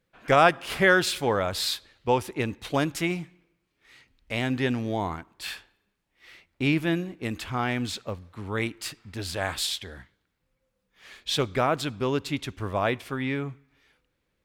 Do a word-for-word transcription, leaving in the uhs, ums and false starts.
God cares for us both in plenty and in want, even in times of great disaster. So God's ability to provide for you